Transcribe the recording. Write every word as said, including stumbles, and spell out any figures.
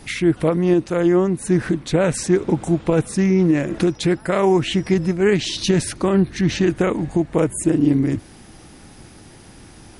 Czy pamiętających czasy okupacyjne, to czekało się, kiedy wreszcie skończy się ta okupacja niemiecka.